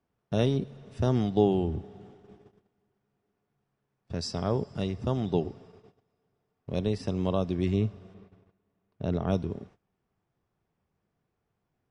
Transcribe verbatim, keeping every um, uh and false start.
أي فامضوا، فاسعوا أي فامضوا، وليس المراد به العدو.